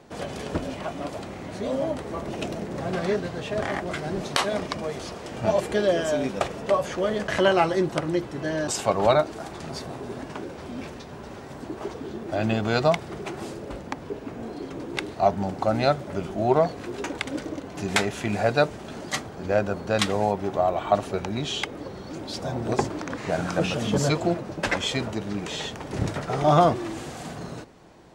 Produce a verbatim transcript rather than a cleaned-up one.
في انا هنا ده شايفك واحنا هنمسك سعر كويس. اقف كده تقف شويه. خلال على الانترنت ده اصفر ورق، عينيه بيضه، عظم مقنير بالقوره، تلاقي فيه الهدب. الهدب ده اللي هو بيبقى على حرف الريش. استنى بص، يعني لما تمسكه يشد الريش. اها